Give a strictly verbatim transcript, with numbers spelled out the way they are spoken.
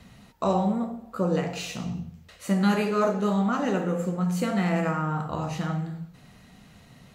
Home Collection. Se non ricordo male la profumazione era Ocean.